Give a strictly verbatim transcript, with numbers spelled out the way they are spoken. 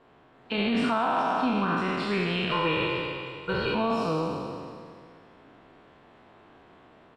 In his heart, he wanted to remain awake, but he also